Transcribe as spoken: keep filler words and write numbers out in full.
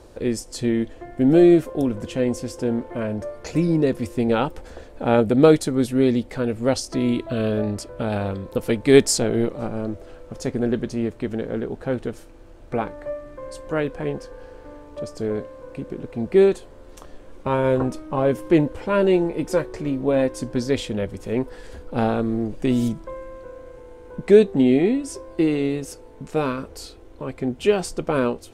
is to remove all of the chain system and clean everything up. Uh, the motor was really kind of rusty and um, not very good, so um, I've taken the liberty of giving it a little coat of black spray paint just to keep it looking good. And I've been planning exactly where to position everything. Um, the good news is that I can just about